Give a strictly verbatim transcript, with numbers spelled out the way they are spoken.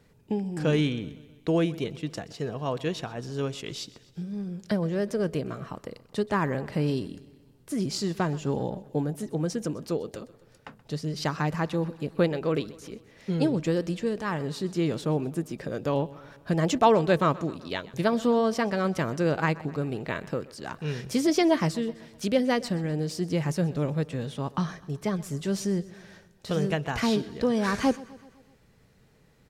嗯，可以多一点去展现的话，我觉得小孩子是会学习的。嗯，哎、欸，我觉得这个点蛮好的，就大人可以自己示范说我们自我们是怎么做的，就是小孩他就也会能够理解。嗯、因为我觉得的确大人的世界有时候我们自己可能都很难去包容对方的不一样，比方说像刚刚讲的这个爱哭跟敏感的特质啊、嗯、其实现在还是即便是在成人的世界，还是很多人会觉得说啊，你这样子就是不能干大事，太对啊，太